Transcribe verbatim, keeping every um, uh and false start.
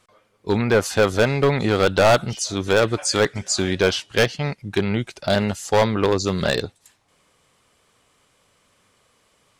Um der Verwendung Ihrer Daten zu Werbezwecken zu widersprechen, genügt eine formlose Mail.